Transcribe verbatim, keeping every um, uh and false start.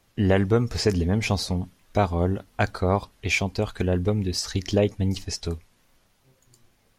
L'album possède les mêmes chansons, paroles, accords et chanteurs que l'album de Streetlight Manifesto.